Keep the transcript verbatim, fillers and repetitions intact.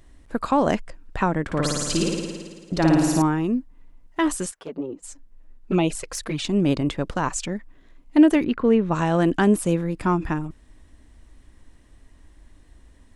For colic, powdered horse's teeth, dung of swine, ass's kidneys, mice excretion made into a plaster, and other equally vile and unsavory compounds.